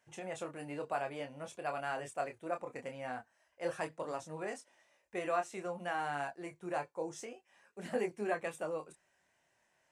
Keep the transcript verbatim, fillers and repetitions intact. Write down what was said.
y me ha sorprendido para bien. No esperaba nada de esta lectura porque tenía el hype por las nubes, pero ha sido una lectura cozy, una lectura que ha estado